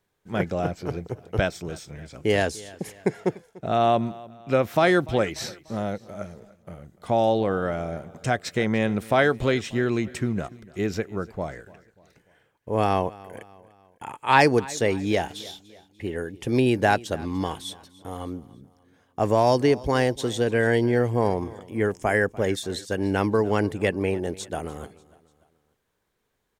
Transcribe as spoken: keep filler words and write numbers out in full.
my glasses and best listeners. Yes. yes. um, the fireplace uh, uh, uh, call or uh, text came in. The fireplace yearly tune-up, is it required? Well, I would say yes, Peter. To me, that's a must. Um, of all the appliances that are in your home, your fireplace is the number one to get maintenance done on.